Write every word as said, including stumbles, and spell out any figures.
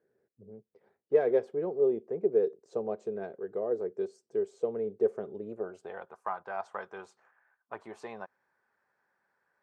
Mhm. Yeah, I guess we don't really think of it so much in that regards. Like there's there's so many different levers there at the front desk, right? There's like you're saying, like